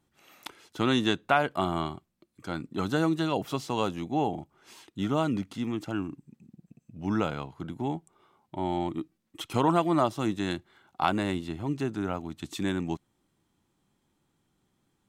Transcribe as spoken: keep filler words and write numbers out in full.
저는 이제 딸, 아, 그러니까 여자 형제가 없었어가지고 이러한 느낌을 잘 몰라요. 그리고 어, 결혼하고 나서 이제 아내 이제 형제들하고 이제 지내는 모습.